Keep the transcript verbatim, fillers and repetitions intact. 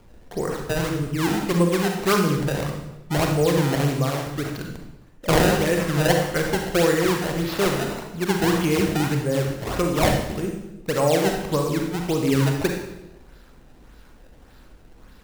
For it stands with you from a little German town, not more than ninety miles distant. And as the most special couriers at his service, the negotiations advanced so rapidly that all was closed before the end of six.